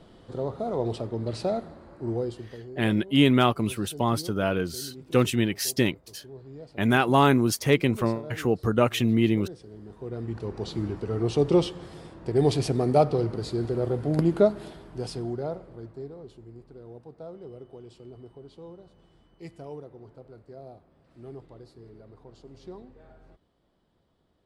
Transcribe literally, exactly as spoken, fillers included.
And Ian Malcolm's response to that is, "Don't you mean extinct?" And that line was taken from an actual production meeting with Tenemos ese mandato del presidente de la República de asegurar, reitero, el suministro de agua potable, ver cuáles son las mejores obras. Esta obra, como está planteada, no nos parece la mejor solución.